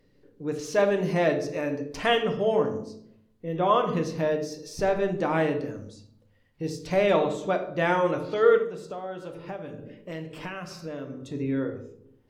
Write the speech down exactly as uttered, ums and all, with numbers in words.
with seven heads and ten horns, and on his heads seven diadems. His tail swept down a third of the stars of heaven and cast them to the earth.